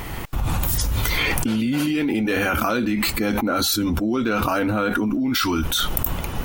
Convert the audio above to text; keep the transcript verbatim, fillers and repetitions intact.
Lilien in der Heraldik gelten als Symbol der Reinheit und Unschuld.